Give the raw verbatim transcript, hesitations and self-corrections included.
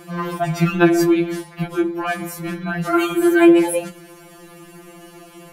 Until next week, keep it bright, sweet night.